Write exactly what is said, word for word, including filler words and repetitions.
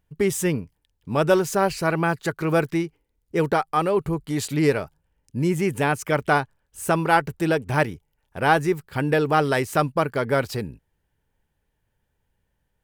P Singh Madalsa Sharma Chakraborty एउटा अनौठो case लिएर निजी जाँचकर्ता सम्राट तिलकधारी राजीव खन्डेलवाललाई सम्पर्क गर्छिन्।